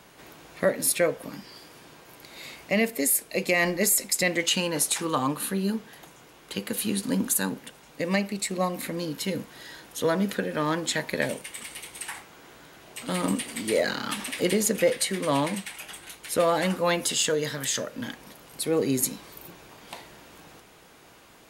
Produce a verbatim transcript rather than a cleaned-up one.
heart and stroke one. And if this, again, this extender chain is too long for you, take a few links out. It might be too long for me too. So let me put it on, check it out. Um, yeah, it is a bit too long. So I'm going to show you how to shorten that. It's real easy.